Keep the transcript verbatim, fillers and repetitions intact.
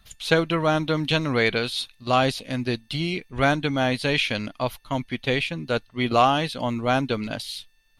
of pseudorandom generators lies in the de-randomization of computation that relies on randomness.